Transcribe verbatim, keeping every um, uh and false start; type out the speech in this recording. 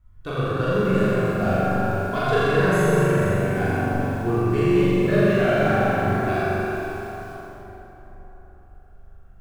தமது கல்லூரி சம்பளத்தால் மற்ற பேராசிரியர்களை அனுப்பினாலும் ஒரு பெண்ணை உடனடியாக ஆக்கிக் கொண்டிருந்தார்.